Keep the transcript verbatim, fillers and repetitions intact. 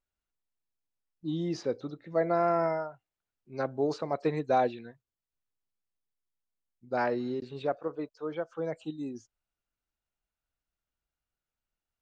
Isso, é tudo que vai na, na Bolsa Maternidade, né? Daí a gente já aproveitou, já foi naqueles.